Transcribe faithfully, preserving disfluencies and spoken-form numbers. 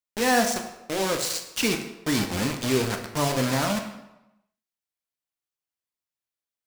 Yes, of course, Chief Friedman. You have called him now?